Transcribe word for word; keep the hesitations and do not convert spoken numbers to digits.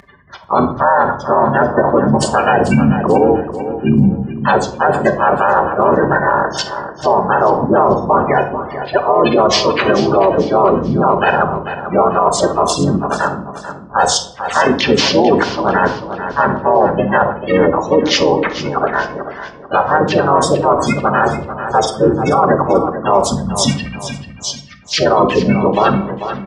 آن عهد را نزد خود مستقر می‌گفت این از فضل پروردگار من است تا مرا بیازماید که آیا شکر او را به جای می‌آورم یا ناسپاسی می‌کنم. پس هر که شکر کند تنها به نفع خود شکر می‌کند و هر که ناسپاسی کند از به زیان خود ناسپاسی، چرا که بیدوان